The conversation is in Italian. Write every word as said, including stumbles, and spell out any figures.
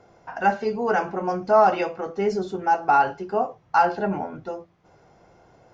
Raffigura un promontorio proteso sul mar Baltico, al tramonto.